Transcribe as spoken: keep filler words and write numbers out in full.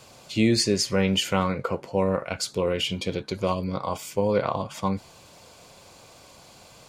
Uses range from corporeal exploration to the development of fully functional